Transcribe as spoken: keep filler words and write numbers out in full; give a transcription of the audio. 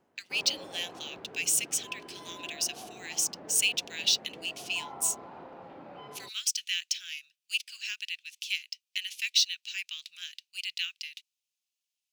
a region landlocked by six hundred kilometers of forest, sagebrush, and wheat fields. For most of that time, we'd cohabited with Kit, an affectionate piebald mutt we'd adopted.